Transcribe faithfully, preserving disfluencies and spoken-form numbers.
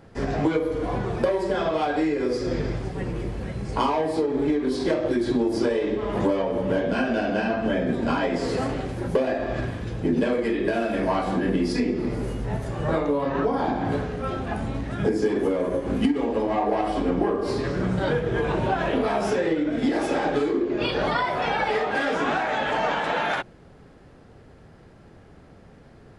With those kind of ideas, I also hear the skeptics who will say, well, that nine nine nine plan is nice, but you never get it done in Washington, D C I'm going, why? They say, well, you don't know how Washington works. And I say, yes, I do. It doesn't.